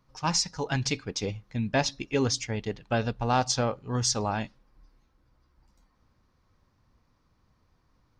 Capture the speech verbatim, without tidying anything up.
Classical antiquity can best be illustrated by the Palazzo Rucellai.